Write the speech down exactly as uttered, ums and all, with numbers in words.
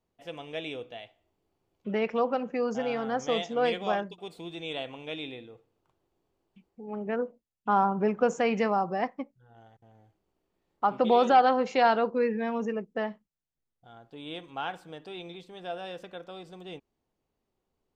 ऐसे मंगल ही होता है। देख लो, कंफ्यूज नहीं होना, सोच लो एक बार। तो कुछ सूझ नहीं रहा है, मंगल ही ले लो। मंगल, हाँ बिल्कुल सही जवाब है। हाँ हाँ। आप तो बहुत ज्यादा होशियार हो क्विज में, मुझे लगता है। हाँ तो ये मार्स में तो इंग्लिश में ज्यादा ऐसे करता हूँ, इसलिए मुझे